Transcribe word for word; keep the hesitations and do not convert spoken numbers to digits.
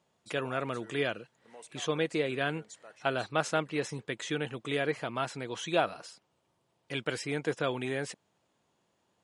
un arma nuclear y somete a Irán a las más amplias inspecciones nucleares jamás negociadas. El presidente estadounidense